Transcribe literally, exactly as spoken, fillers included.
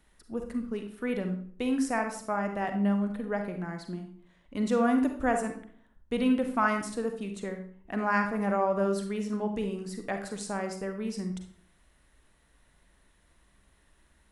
with complete freedom, being satisfied that no one could recognize me, enjoying the present, bidding defiance to the future, and laughing at all those reasonable beings who exercise their reason